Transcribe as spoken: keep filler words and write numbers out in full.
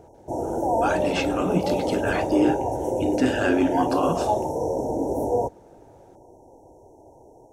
بعد شراء تلك الأحذية انتهى بالمطاف